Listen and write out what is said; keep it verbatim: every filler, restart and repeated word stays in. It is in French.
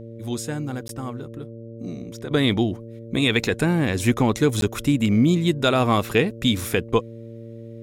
Vos scènes dans la petite enveloppe, là. Hum, c'était bien beau. Mais avec le temps, à ce vieux compte-là vous a coûté des milliers de dollars en frais, puis vous faites pas